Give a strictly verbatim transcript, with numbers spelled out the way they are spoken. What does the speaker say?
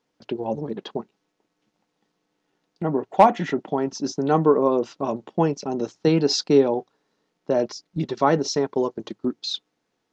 have to go all the way to twenty. The number of quadrature points is the number of um, points on the theta scale that you divide the sample up into groups.